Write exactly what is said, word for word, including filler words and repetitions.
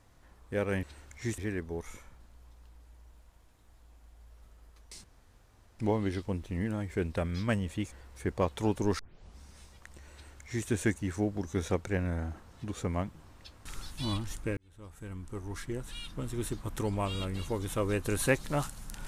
et rien, juste les bourses. Bon, mais je continue là, il fait un temps magnifique, il fait pas trop trop chaud. Juste ce qu'il faut pour que ça prenne doucement. Voilà, j'espère que ça va faire un peu rocher. Je pense que c'est pas trop mal là, une fois que ça va être sec là.